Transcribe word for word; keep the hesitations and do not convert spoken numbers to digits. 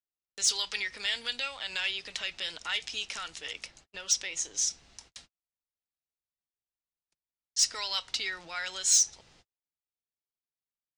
This will open your command window, and now you can type in ipconfig, no spaces. Scroll up to your wireless